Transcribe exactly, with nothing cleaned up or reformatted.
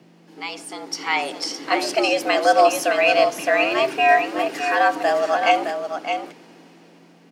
Nice and tight. I'm just going to use my little serrated paring knife here and cut off the little end, the little end.